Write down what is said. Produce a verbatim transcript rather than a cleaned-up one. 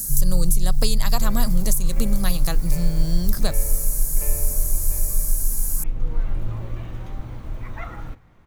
สนุนศิลปินอ่ะก็ทำให้หืมแต่ศิลปินมึงมาอย่างกันหืมคือแบบ